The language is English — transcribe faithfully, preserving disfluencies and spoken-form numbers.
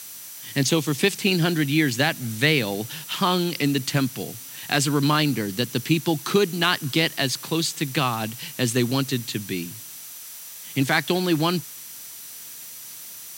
And so for fifteen hundred years, that veil hung in the temple as a reminder that the people could not get as close to God as they wanted to be. In fact, only one